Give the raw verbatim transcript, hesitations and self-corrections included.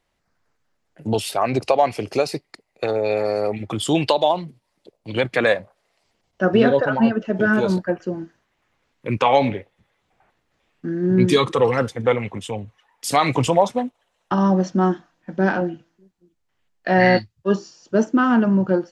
بص، عندك طبعا في الكلاسيك آه، ام كلثوم طبعا، من غير كلام. طب دي ايه اكتر رقم اغنيه واحد في بتحبها لام الكلاسيك. كلثوم؟ انت عمري. انت ايه امم اكتر اغنيه بتحبها لام كلثوم؟ تسمع ام كلثوم اصلا؟ اه بسمعها، بحبها قوي. آه مم. بص، بسمع لام كلثوم